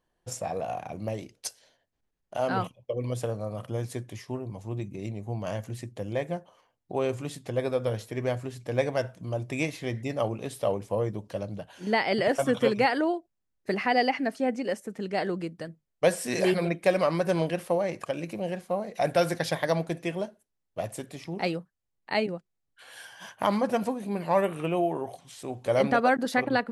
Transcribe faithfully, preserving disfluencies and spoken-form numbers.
بس على على الميت. اعمل اه. خطة، اقول مثلا انا خلال ست شهور المفروض الجايين يكون معايا فلوس التلاجة، وفلوس التلاجة ده اقدر اشتري بيها فلوس التلاجة، ما ما التجئش للدين او القسط او الفوائد والكلام ده. لا، القسط انا خلال، تلجأ له. في الحالة اللي احنا فيها دي القسط تلجأ له جدا. بس احنا ليه؟ بنتكلم عامة من غير فوائد، خليكي من غير فوائد. انت قصدك عشان حاجة ممكن تغلى بعد ست شهور؟ ايوه. ايوه. عامة فوقك من حوار الغلو والرخص والكلام انت ده. برضو شكلك